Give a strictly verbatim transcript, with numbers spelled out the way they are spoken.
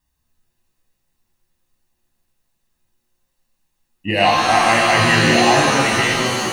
Yeah, I I I hear ya. I haven't been a gamer for